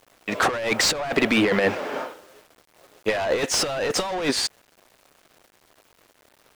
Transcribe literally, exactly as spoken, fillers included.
Craig, so happy to be here, man. Yeah, it's uh, it's always